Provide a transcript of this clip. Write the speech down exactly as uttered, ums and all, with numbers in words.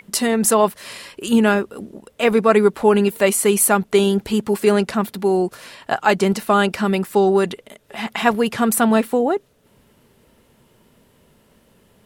terms of, you know, everybody reporting if they see something, people feeling comfortable uh, identifying, coming forward? H- have we come some way forward?